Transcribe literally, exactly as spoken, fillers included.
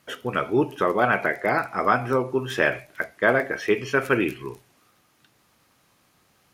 Desconeguts el van atacar abans del concert, encara que sense ferir-lo.